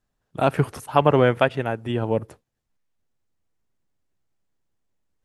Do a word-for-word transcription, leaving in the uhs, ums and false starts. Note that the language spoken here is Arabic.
لا، في خطوط حمراء ما ينفعش نعديها برضه.